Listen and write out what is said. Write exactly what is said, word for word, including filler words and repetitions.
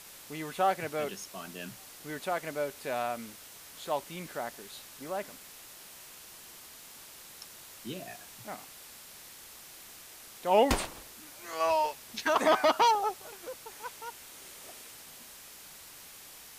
We were talking about. I just spawned in. We were talking about um, saltine crackers. You like them? Yeah. Oh. Don't. No.